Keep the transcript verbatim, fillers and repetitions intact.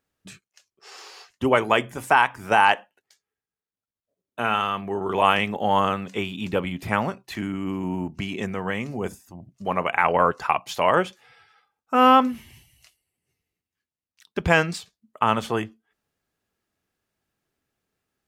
Do I like the fact that um, we're relying on A E W talent to be in the ring with one of our top stars? Um, depends, honestly.